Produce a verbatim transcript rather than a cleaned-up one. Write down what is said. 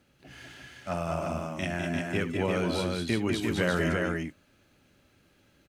Uh, and, and it, it was, it was, it was very, very